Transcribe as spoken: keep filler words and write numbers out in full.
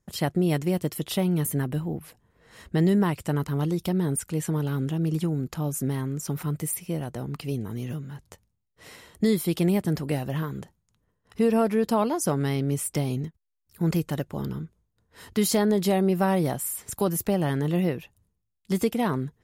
sig att medvetet förtränga sina behov. Men nu märkte han att han var lika mänsklig som alla andra miljontals män som fantiserade om kvinnan i rummet. Nyfikenheten tog överhand. Hur hörde du talas om mig, Miss Dane? Hon tittade på honom. Du känner Jeremy Vargas, skådespelaren, eller hur? Lite grann.